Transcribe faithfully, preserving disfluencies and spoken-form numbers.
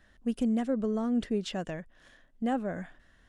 We can never belong to each other. Never.